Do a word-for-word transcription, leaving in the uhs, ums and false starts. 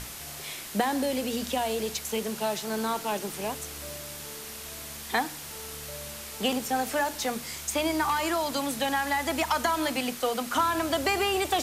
Ben böyle bir hikayeyle çıksaydım karşına ne yapardın Fırat? Ha? Gelip sana Fırat'cığım seninle ayrı olduğumuz dönemlerde bir adamla birlikte oldum. Karnımda bebeğini taşıdım.